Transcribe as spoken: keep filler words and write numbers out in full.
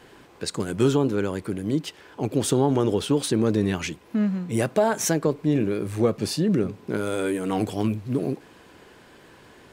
parce qu'on a besoin de valeur économique en consommant moins de ressources et moins d'énergie. Mmh. Il n'y a pas cinquante mille voies possibles, euh, il y en a en grande... Non,